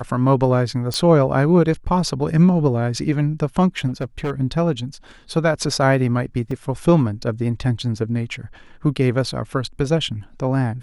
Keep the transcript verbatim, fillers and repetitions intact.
from mobilizing the soil, I would, if possible, immobilize even the functions of pure intelligence, so that society might be the fulfillment of the intentions of nature, who gave us our first possession, the land.